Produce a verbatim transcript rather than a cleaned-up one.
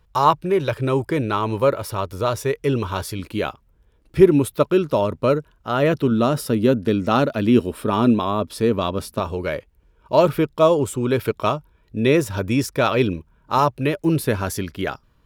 آپ نے لکھنؤ کے نامور اساتذہ سے علم حاصل کیا، پھر مستقل طور پر آیت اللہ سید دلدار علی غفران مآب سے وابستہ ہو گئے اور فقہ و اصول فقہ نیز حدیث کا علم آپ نے ان سے حاصل کیا۔